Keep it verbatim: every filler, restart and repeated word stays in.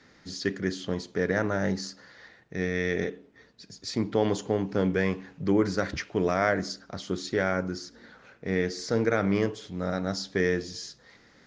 secreções perianais, é, sintomas como também dores articulares associadas, é, sangramentos na, nas fezes,